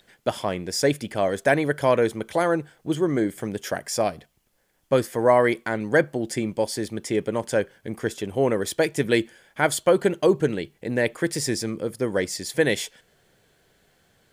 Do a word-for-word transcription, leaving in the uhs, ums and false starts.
behind the safety car as Danny Ricciardo's McLaren was removed from the track side. Both Ferrari and Red Bull team bosses Mattia Binotto and Christian Horner respectively have spoken openly in their criticism of the race's finish,